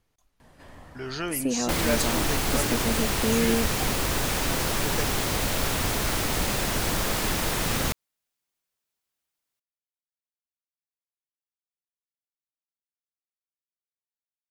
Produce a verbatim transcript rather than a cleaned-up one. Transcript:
Le jeu est une simulation d'école.